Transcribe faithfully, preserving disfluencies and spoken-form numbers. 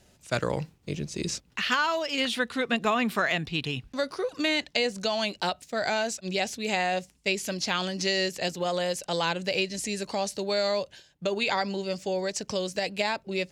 federal agencies. How is recruitment going for M P D? Recruitment is going up for us. Yes, we have faced some challenges as well as a lot of the agencies across the world, but we are moving forward to close that gap. We have